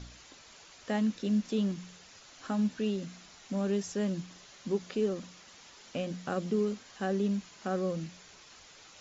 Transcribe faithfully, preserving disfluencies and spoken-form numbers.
Tan Kim Ching, Humphrey Morrison Burkill, and Abdul Halim Haron.